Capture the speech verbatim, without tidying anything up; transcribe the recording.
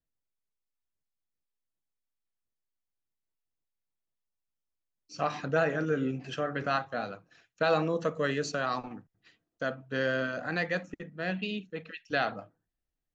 صح، ده هيقلل الانتشار بتاعك فعلا. فعلا نقطة كويسة يا عمرو. طب آه، أنا جات في دماغي فكرة لعبة.